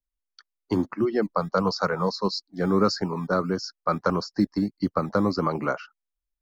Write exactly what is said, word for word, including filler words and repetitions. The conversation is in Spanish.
Incluyen pantanos arenosos, llanuras inundables, pantanos titi y pantanos de manglar.